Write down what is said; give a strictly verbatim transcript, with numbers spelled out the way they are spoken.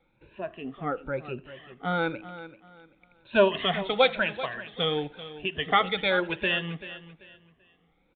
fucking heartbreaking. Um, so, so, so what transpired? So he, the cops get there within